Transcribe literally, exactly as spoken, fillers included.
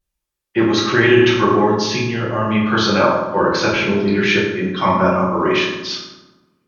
It was created to reward senior Army personnel for exceptional leadership in combat operations.